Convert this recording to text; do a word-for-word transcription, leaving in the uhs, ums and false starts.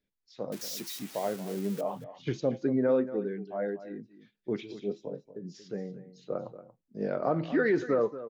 so like sixty-five million dollars or something, you know, like for their entire team, which is just like insane. So yeah, I'm curious though.